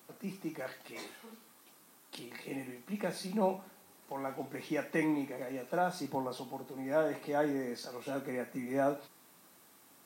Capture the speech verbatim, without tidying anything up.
estatísticas que, que el género implica, sino por la complejidad técnica que hay atrás y por las oportunidades que hay de desarrollar creatividad